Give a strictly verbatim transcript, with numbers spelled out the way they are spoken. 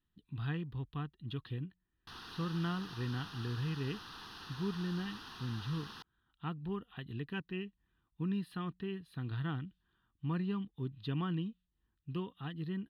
ᱵᱷᱟᱭ ᱵᱷᱳᱯᱟᱛ ᱡᱚᱠᱷᱮᱱ ᱥᱚᱨᱱᱟᱞ ᱨᱮᱱᱟᱜ ᱞᱟᱹᱲᱦᱟᱹᱭ ᱨᱮ ᱜᱩᱨ ᱞᱮᱱᱟᱭ ᱩᱱ ᱡᱚᱦᱚᱜ ᱟᱠᱵᱚᱨ ᱟᱡ ᱞᱮᱠᱟᱛᱮ ᱩᱱᱤ ᱥᱟᱣᱛᱮ ᱥᱟᱸᱜᱷᱟᱨᱟᱱ ᱢᱚᱨᱤᱭᱚᱢᱼᱩᱡᱼᱡᱟᱢᱟᱱᱤ ᱫᱚ ᱟᱡ ᱨᱮᱱ